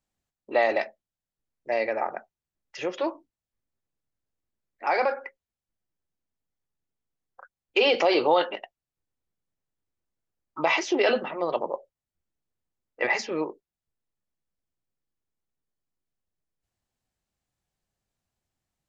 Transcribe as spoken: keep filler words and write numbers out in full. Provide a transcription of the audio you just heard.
لا لا لا يا جدع لا. انت شفته؟ عجبك؟ ايه طيب هو. بحسه بيقلد محمد رمضان. يعني بحسه بي...